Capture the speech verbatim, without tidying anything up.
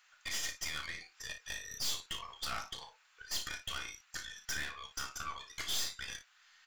effettivamente è sottovalutato rispetto ai tre virgola ottantanove di possibile